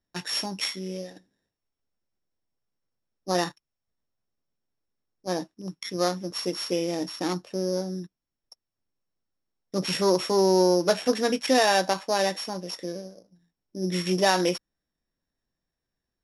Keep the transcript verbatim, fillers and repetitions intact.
accentuer, heu voilà. Voilà, donc tu vois? Donc c'est c'est, heu, c'est un peu, hem donc il faut faut bah, faut que je m'habitue à parfois à l'accent parce que donc je vis là mais